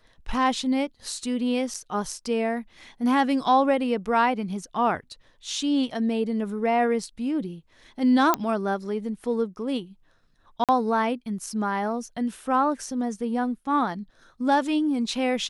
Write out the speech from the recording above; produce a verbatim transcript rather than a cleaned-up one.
Passionate, studious, austere, and having already a bride in his art, she a maiden of rarest beauty, and not more lovely than full of glee, all light and smiles, and frolicsome as the young fawn, loving and cherishing